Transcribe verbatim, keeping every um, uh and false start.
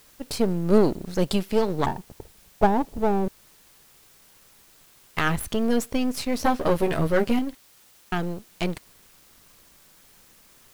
to move, like you feel less. That's when asking those things to yourself over and over again, um, and